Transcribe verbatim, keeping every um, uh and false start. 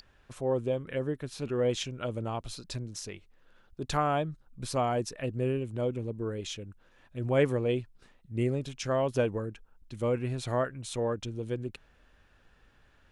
before them every consideration of an opposite tendency. The time, besides, admitted of no deliberation, and Waverley, kneeling to Charles Edward, devoted his heart and sword to the vindication